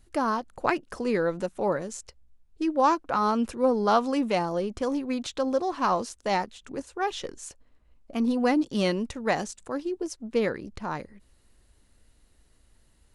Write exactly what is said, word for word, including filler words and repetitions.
got quite clear of the forest, he walked on through a lovely valley till he reached a little house thatched with rushes, and he went in to rest, for he was very tired.